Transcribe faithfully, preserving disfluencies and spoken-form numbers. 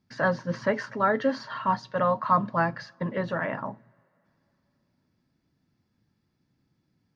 as the sixth largest hospital complex in Israel.